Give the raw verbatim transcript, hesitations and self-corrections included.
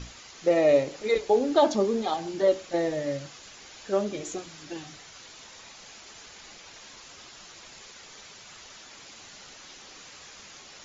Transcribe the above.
네, 그게 뭔가 적응이 안 돼, 네, 그런 게 있었는데,